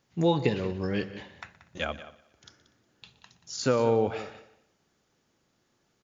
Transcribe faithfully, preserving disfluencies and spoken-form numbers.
We'll get over it. Yeah. So